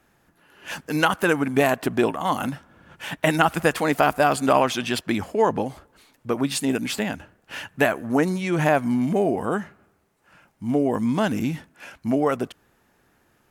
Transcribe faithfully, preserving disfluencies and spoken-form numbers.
Not that it would be bad to build on, and not that that twenty-five thousand dollars would just be horrible, but we just need to understand that when you have more, more money, more of the